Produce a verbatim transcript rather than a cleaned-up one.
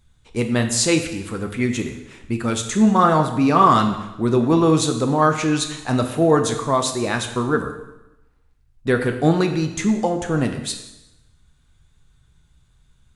It meant safety for the fugitive, because two miles beyond were the willows of the marshes and the fords across the Asper River. There could only be two alternatives.